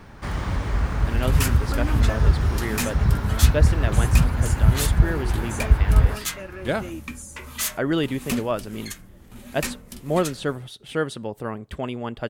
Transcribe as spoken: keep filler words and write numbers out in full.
And I know there's been discussion about his career, but the best thing that Wentz has done in his career was leave that fan base. Yeah. I really do think it was. I mean, that's more than service, serviceable throwing twenty-one touchdowns.